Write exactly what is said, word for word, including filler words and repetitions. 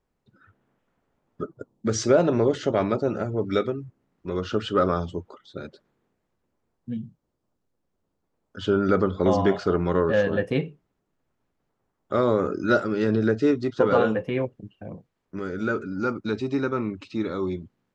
بس بقى لما بشرب عامة قهوة بلبن، ما بشربش بقى معاها سكر ساعتها، مم. عشان اللبن خلاص اه. بيكسر المرارة آه، شوية. لاتيه. اه لا، يعني اللاتيه دي بتبقى تفضل لبن. اللاتيه ولا- م- الل- الل- اللاتيه دي لبن كتير قوي،